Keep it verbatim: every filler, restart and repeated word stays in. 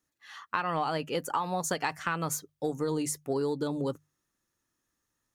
I don't know, like, it's almost like I kinda s overly spoiled them with